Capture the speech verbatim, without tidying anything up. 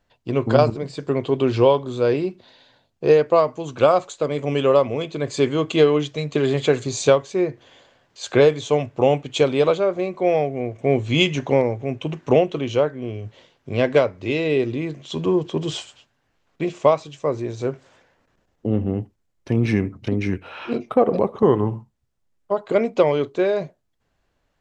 E no caso também Uhum. que você perguntou dos jogos aí, é, para os gráficos também vão melhorar muito, né? Que você viu que hoje tem inteligência artificial que você escreve só um prompt ali, ela já vem com, com o vídeo, com, com tudo pronto ali já, em, em H D ali, tudo, tudo bem fácil de fazer, sabe? Uhum. Entendi, entendi. E, Cara, bacana. bacana então, eu até.